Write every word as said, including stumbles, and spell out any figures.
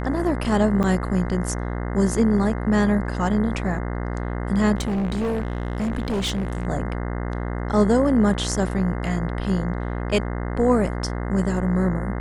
Another cat of my acquaintance was in like manner caught in a trap, and had to endure amputation of the leg. Although in much suffering and pain, it bore it without a murmur.